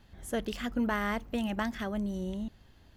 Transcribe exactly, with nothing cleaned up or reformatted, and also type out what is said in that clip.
สวัสดีค่ะคุณบาสเป็นยังไงบ้างคะวันนี้